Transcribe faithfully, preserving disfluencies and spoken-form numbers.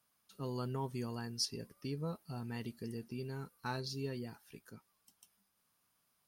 La no-violència activa a Amèrica Llatina, Àsia i Àfrica.